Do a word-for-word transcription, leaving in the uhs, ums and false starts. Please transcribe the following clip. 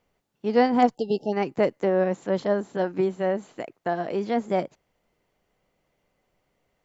You don't have to be connected to social services sector. It's just that